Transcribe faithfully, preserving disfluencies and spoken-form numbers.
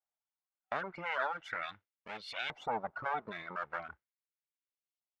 M K Ultra is actually the code name of a